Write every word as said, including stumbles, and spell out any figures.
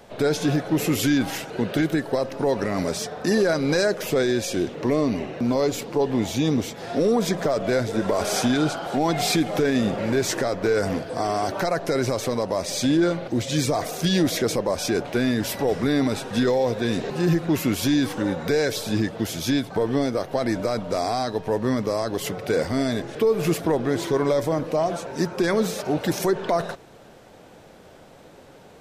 Teste de recursos hídricos, com trinta e quatro programas. E anexo a esse plano, nós produzimos onze cadernos de bacias, onde se tem nesse caderno a caracterização da bacia, os desafios que essa bacia tem, os problemas de ordem de recursos hídricos, de déficit de recursos hídricos, problema da qualidade da água, problema da água subterrânea, todos os problemas foram levantados e temos o que foi pactuado.